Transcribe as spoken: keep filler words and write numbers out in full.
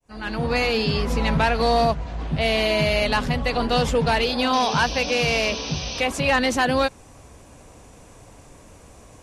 Una nube y sin embargo eh, la gente con todo su cariño hace que, que sigan esa nube.